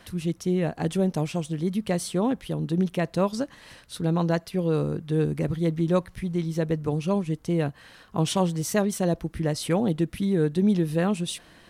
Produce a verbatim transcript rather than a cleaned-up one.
où j'étais adjointe en charge de l'éducation. Et puis en deux mille quatorze, sous la mandature de Gabriel Billoc puis d'Elisabeth Bonjean, j'étais en charge des services à la population. Et depuis deux mille vingt, je suis